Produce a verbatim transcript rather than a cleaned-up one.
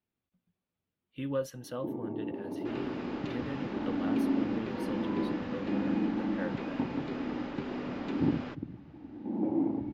He was himself wounded as he handed the last wounded soldiers over the parapet.